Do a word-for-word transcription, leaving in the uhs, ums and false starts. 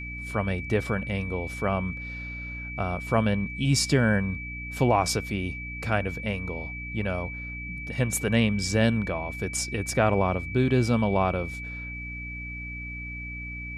from a different angle, from uh, from an Eastern philosophy kind of angle, you know, hence the name Zen golf. It's it's got a lot of Buddhism, a lot of